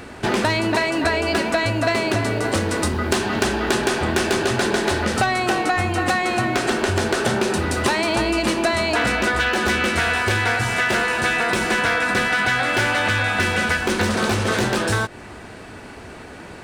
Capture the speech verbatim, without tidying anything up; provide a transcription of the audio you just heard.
Bang, bang, bang, it bang, bang. Bang, bang, bang. Bang, it bang.